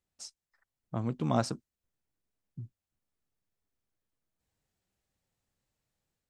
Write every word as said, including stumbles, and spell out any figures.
Mas muito massa.